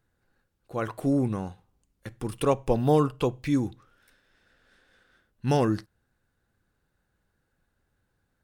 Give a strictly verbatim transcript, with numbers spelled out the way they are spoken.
qualcuno, e purtroppo molto più, molti,